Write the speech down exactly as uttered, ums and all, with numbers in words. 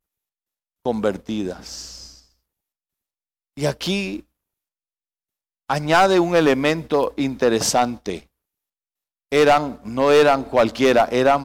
convertidas. Y aquí añade un elemento interesante. Eran, no eran cualquiera, eran